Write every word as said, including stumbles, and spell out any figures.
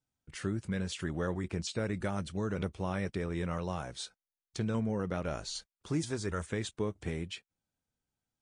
Truth Ministry, where we can study God's Word and apply it daily in our lives. To know more about us, please visit our Facebook page.